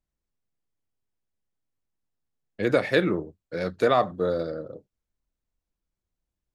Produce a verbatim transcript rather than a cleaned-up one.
ايه ده حلو، آه، بتلعب آه،